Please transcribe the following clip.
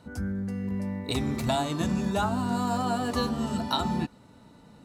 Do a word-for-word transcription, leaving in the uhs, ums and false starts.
Im kleinen Laden am